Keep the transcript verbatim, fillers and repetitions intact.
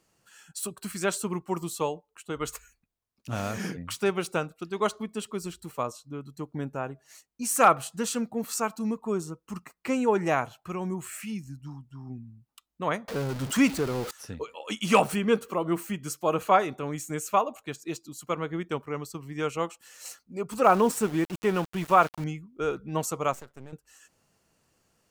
So, que tu fizeste sobre o pôr do sol, gostei bastante. Ah, sim. Gostei bastante. Portanto, eu gosto muito das coisas que tu fazes, do, do teu comentário. E sabes, deixa-me confessar-te uma coisa, porque quem olhar para o meu feed do... do não é? Uh, do Twitter, ou, ou, e obviamente para o meu feed do Spotify, então isso nem se fala, porque este, este, o Super Megabit é um programa sobre videojogos, poderá não saber, e quem não privar comigo, uh, não saberá certamente,